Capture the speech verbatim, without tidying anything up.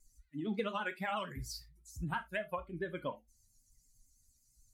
and you don't get a lot of calories. It's not that fucking difficult.